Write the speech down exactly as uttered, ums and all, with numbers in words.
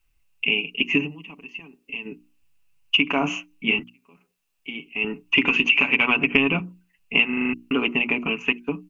eh, existe mucha presión en chicas y en chicos, y en chicos y chicas que cambian de género, en lo que tiene que ver con el sexo,